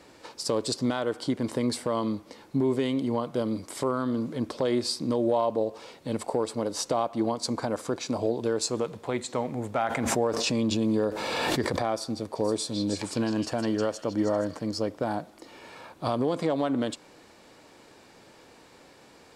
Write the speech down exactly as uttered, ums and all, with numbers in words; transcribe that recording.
So it's just a matter of keeping things from moving. You want them firm in place, no wobble. And of course, when it's stopped, you want some kind of friction to hold it there so that the plates don't move back and forth, changing your, your capacitance, of course. And if it's in an antenna, your S W R and things like that. Um, the one thing I wanted to mention